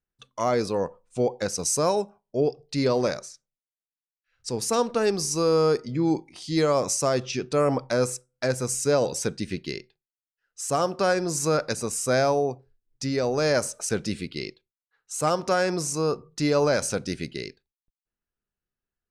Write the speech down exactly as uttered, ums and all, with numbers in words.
either for S S L or T L S. So sometimes uh, you hear such a term as S S L certificate, sometimes uh, S S L T L S certificate, sometimes uh, T L S certificate.